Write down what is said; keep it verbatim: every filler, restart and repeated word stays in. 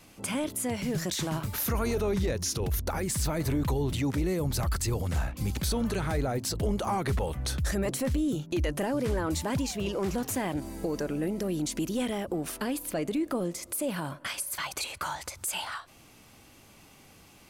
Die Herzen höher schlagen. Freut euch jetzt auf die eins zwei drei Gold Jubiläumsaktionen mit besonderen Highlights und Angeboten. Kommt vorbei in der Trauring Lounge Wädischwil und Luzern oder lasst euch inspirieren auf eins zwei drei gold punkt c h. eins zwei drei gold punkt c h